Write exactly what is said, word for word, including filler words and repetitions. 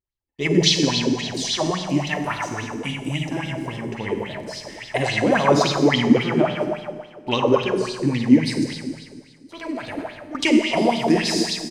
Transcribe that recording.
As well as supporting blood vessels in the immune system. We don't want this.